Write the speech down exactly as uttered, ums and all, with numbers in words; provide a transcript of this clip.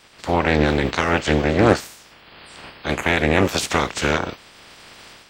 supporting and encouraging the youth and creating infrastructure